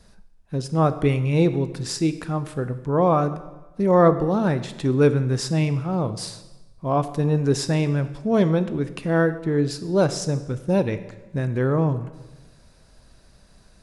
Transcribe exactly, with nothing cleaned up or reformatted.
As not being able to seek comfort abroad, they are obliged to live in the same house, often in the same employment with characters less sympathetic than their own.